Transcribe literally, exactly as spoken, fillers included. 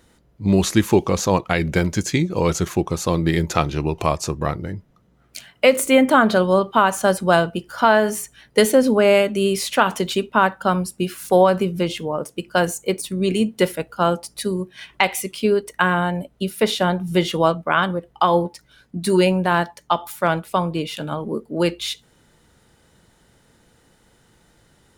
mostly focus on identity, or is it focused on the intangible parts of branding? It's the intangible parts as well, because this is where the strategy part comes before the visuals, because it's really difficult to execute an efficient visual brand without doing that upfront foundational work, which